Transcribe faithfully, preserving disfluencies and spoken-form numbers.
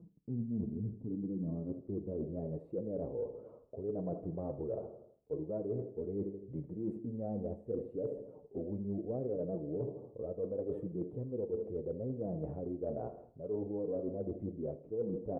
Ũmũthĩ kũrĩ mũthenya wa gatatũ thaa inyanya cia mĩaraho kũrĩ na matu ma mbura. Ũrugarĩ ũrĩ degrees inyanya Celsius, ũgunyu wa rĩera naguo ũrathomera gĩcunjĩ kĩa mĩrongo kenda na inyanya harĩ igana na rũhuho rwarĩ na thibindi ya kilomita